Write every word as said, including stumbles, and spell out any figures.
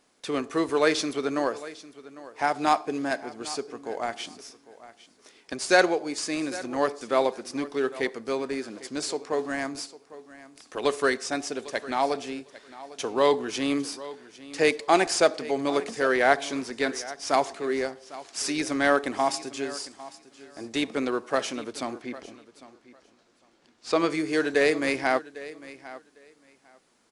to improve relations with the North have not been met with reciprocal actions. Instead, what we've seen is the North develop its nuclear capabilities and its missile programs, proliferate sensitive technology to rogue regimes, take unacceptable military actions against South Korea, seize American hostages, and deepen the repression of its own people. Some of you here today may have